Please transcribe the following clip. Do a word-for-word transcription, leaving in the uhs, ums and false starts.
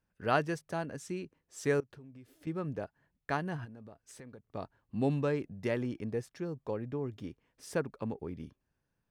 ꯔꯥꯖꯁꯊꯥꯟ ꯑꯁꯤ ꯁꯦꯜ ꯊꯨꯝꯒꯤ ꯐꯤꯚꯝꯗ ꯀꯥꯟꯅꯍꯟꯅꯕ ꯁꯦꯝꯒꯠꯄ ꯃꯨꯝꯕꯥꯏ ꯗꯦꯜꯂꯤ ꯏꯟꯗꯁꯇ꯭ꯔꯤꯌꯦꯜ ꯀꯣꯔꯤꯗꯣꯔꯒꯤ ꯁꯔꯨꯛ ꯑꯃ ꯑꯣꯏꯔꯤ꯫